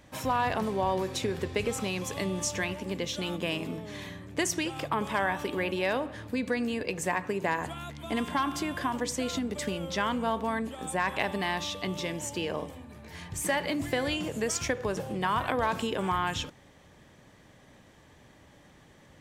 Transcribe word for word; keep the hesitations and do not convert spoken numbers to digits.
Fly on the wall with two of the biggest names in the strength and conditioning game. This week on Power Athlete Radio, we bring you exactly that, an impromptu conversation between John Welborn, Zach Even-Esh, and Jim Steele. Set in Philly, this trip was not a Rocky homage